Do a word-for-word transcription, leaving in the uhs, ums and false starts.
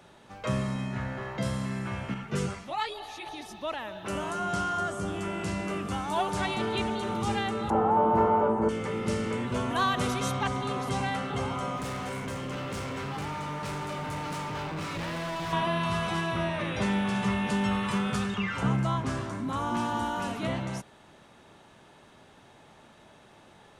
Volají všichni sborem. Holka je divným dvorem. Mládeži špatným vzorem. Hlava má je.